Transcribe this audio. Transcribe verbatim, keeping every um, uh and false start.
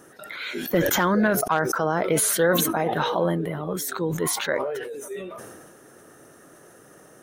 The Town of Arcola is served by the Hollandale School District.